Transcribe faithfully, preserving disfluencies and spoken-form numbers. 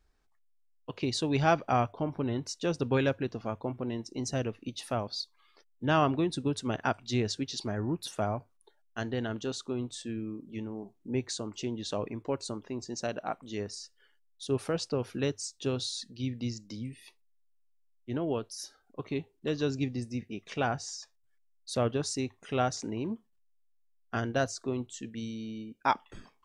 Okay, so we have our components, just the boilerplate of our components inside of each files. Now I'm going to go to my app.js, which is my root file, and then I'm just going to, you know, make some changes. I'll import some things inside app.js. So first off, let's just give this div, you know what? Okay, let's just give this div a class. So I'll just say class name, and that's going to be app.